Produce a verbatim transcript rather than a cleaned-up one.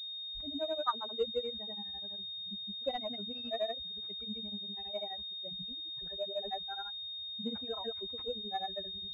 can every year visiting in India presenting. This year also